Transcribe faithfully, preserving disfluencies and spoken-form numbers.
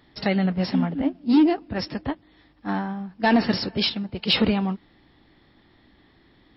Style ಅನ್ನು ಅಭ್ಯಾಸ ಮಾಡಿದೆ. ಈಗ ಪ್ರಸ್ತುತ ಗಾನ ಸರಸ್ವತಿ ಶ್ರೀಮತಿ ಕಿಶೋರಿ ಅಮ್ಮ